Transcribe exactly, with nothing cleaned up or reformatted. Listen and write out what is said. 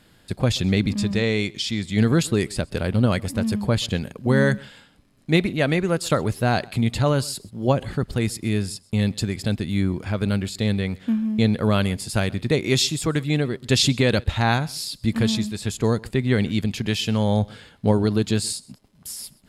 It's a question. Maybe mm-hmm. today she's universally accepted. I don't know. I guess that's mm-hmm. a question. Where mm-hmm. maybe, yeah, maybe let's start with that. Can you tell us what her place is in, to the extent that you have an understanding mm-hmm. in Iranian society today? Is she sort of, univer- does she get a pass because mm-hmm. she's this historic figure and even traditional, more religious